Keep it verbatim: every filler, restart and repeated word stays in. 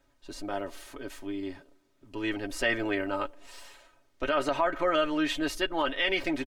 It's just a matter of if we believe in him savingly or not. But I was a hardcore evolutionist, didn't want anything to